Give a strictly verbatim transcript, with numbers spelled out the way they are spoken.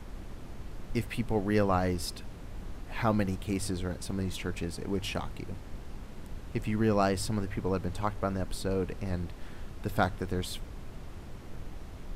if people realized how many cases are at some of these churches, it would shock you. If you realize some of the people that have been talked about in the episode and the fact that there's